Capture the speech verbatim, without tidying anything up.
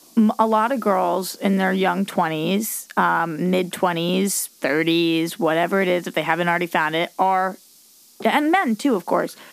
a lot of girls in their young twenties, um, mid-twenties, thirties, whatever it is, if they haven't already found it, are, and men too, of course,